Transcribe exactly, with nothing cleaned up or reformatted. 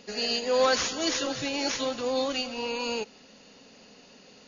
الذي يوسوس في صدور الناس